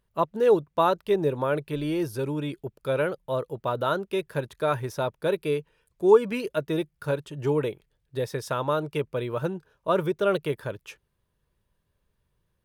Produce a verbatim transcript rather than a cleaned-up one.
अपने उत्पाद के निर्माण के लिए ज़रूरी उपकरण और उपादान के खर्च का हिसाब करके कोई भी अतिरिक्त खर्च जोड़ें, जैसे सामान के परिवहन और वितरण के खर्च।